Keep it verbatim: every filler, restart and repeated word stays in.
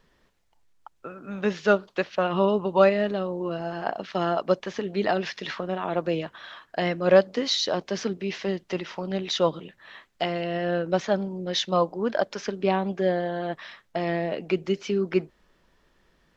بالظبط. فهو بابايا لو فبتصل بيه الاول في تليفون العربيه، آه، ما ردش اتصل بيه في تليفون الشغل. آه، مثلا مش موجود اتصل بيه عند آه، جدتي وجدي